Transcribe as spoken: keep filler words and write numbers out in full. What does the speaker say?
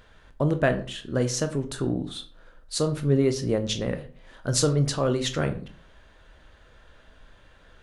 On the bench lay several tools, some familiar to the engineer, and some entirely strange.